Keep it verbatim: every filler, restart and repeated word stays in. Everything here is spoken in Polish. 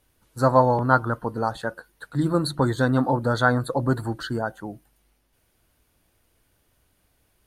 zawołał nagle Podlasiak, tkliwym spojrzeniem obdarzając obydwu przyjaciół.